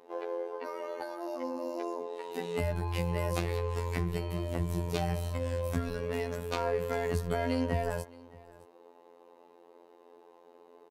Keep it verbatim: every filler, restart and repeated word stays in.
Burning their last